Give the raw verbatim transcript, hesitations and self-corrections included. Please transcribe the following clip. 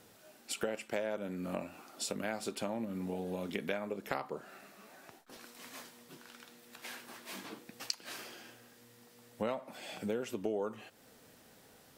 scratch pad and uh, some acetone, and we'll uh, get down to the copper. Well, there's the board.